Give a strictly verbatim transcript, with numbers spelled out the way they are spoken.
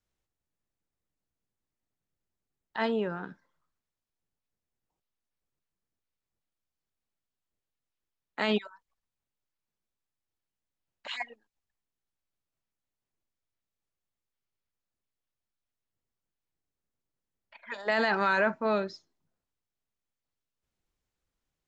ايوه، ايوه. حلو. لا لا، ما اعرفهاش.